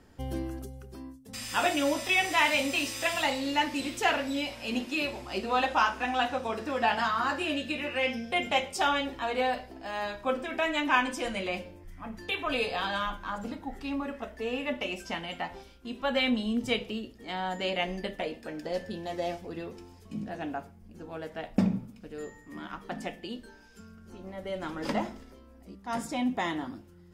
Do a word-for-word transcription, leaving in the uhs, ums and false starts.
അപ്പൊ ന്യൂട്രിയൻകാർ എന്റെ ഇഷ്ടങ്ങളെല്ലാം തിരിച്ചറിഞ്ഞ് എനിക്ക് ഇതുപോലെ പാത്രങ്ങളൊക്കെ കൊടുത്തുവിടാണ്. ആദ്യം എനിക്കൊരു റെഡ് ടച്ച് ഓവൻ അവര് കൊടുത്തുവിട്ടാൻ ഞാൻ കാണിച്ചു തന്നില്ലേ, അടിപൊളി. അതിൽ കുക്ക് ചെയ്യുമ്പോൾ ഒരു പ്രത്യേക ടേസ്റ്റ് ആണ് കേട്ടാ. ഇപ്പൊ ദേ മീൻ ചട്ടി ദേ രണ്ട് ടൈപ്പ് ഉണ്ട്. പിന്നെ ദേ ഒരു ഇതാ കണ്ടോ ഇതുപോലത്തെ ഒരു അപ്പച്ചട്ടി. പിന്നെ ദേ നമ്മളുടെ കാസ്റ്റ് അയൺ പാൻ ആണ്.